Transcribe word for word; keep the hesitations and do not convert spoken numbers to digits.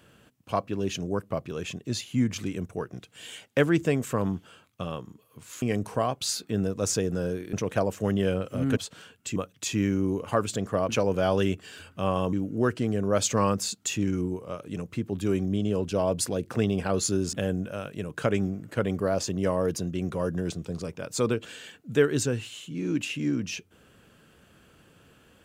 population, work population, is hugely important. Everything from um, farming crops in the, let's say in the Central California uh, mm. to to harvesting crops, Coachella Valley, um, working in restaurants, to uh, you know people doing menial jobs like cleaning houses and uh, you know cutting cutting grass in yards and being gardeners and things like that. So there there is a huge huge